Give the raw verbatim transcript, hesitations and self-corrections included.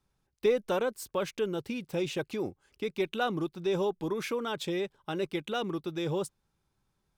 તે તરત સ્પષ્ટ નથી થઈ શક્યું કે કેટલા મૃતદેહો પુરુષોના છે અને કેટલા મૃતદેહો